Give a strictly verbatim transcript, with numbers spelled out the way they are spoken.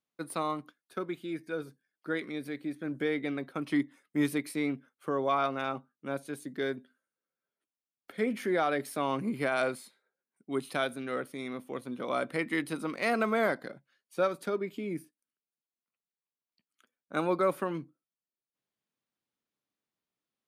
Good song. Toby Keith does great music. He's been big in the country music scene for a while now, and that's just a good patriotic song he has, which ties into our theme of fourth of July, patriotism and America. So that was Toby Keith. And we'll go from